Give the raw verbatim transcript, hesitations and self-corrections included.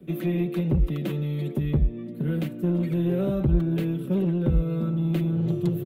كيفك انت دنيتي، كرهت الغياب اللي خلاني انطفي.